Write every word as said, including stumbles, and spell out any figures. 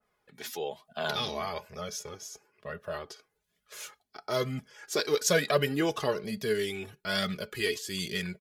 before. Um, oh wow, nice, nice, very proud. Um, so, so I mean, you're currently doing um, a PhD in